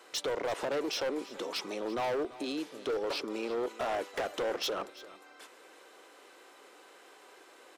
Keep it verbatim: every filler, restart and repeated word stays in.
Dos referents són dos mil nou i dos mil catorze.